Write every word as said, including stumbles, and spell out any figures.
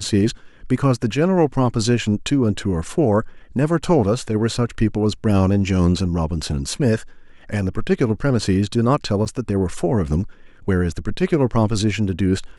Nazis because the general proposition two and two are four never told us there were such people as Brown and Jones and Robinson and Smith, and the particular premises do not tell us that there were four of them, whereas the particular proposition deduced